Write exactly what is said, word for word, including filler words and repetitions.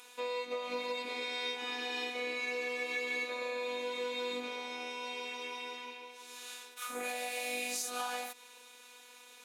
Praise life.